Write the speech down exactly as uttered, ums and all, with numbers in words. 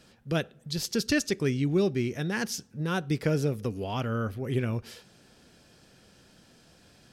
But just statistically, you will be. And that's not because of the water, you know.